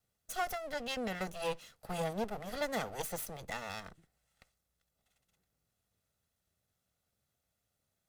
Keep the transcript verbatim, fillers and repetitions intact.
서정적인 멜로디에 고양이 봄이 흘러나오고 있었습니다.